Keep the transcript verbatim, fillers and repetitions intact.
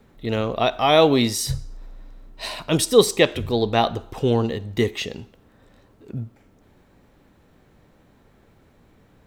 You know, I, I always, I'm still skeptical about the porn addiction.